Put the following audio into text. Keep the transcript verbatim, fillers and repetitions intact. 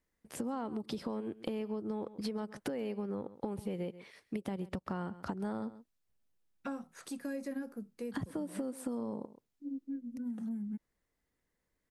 つはもう基本英語の字幕と英語の音声で見たりとかかな。あ、吹き替えじゃなくってっあ、てことそうそね。うそう。うんうんうんうん